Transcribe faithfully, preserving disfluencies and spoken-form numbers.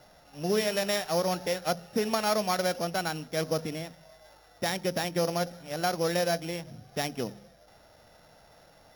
ಮೂವಿಯಲ್ಲೇ ಅವರು ಒಂದು ಹತ್ತು ಸಿನಿಮಾನಾರು ಮಾಡಬೇಕು ಅಂತ ನಾನು ಕೇಳ್ಕೊತೀನಿ. Thank you thank you very much. ಎಲ್ಲರಿಗೂ ಒಳ್ಳೇದಾಗಲಿ. Thank you.